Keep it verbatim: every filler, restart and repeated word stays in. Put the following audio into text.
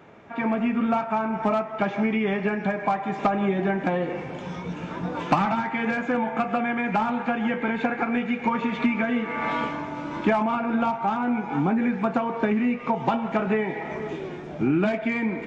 के मजीदुल्लाह खान फरत कश्मीरी एजेंट है, पाकिस्तानी एजेंट है। पाड़ा के जैसे मुकदमे में डालकर ये प्रेशर करने की कोशिश की गई कि अमानुल्लाह खान मजलिस बचाओ तहरीक को बंद कर दें, लेकिन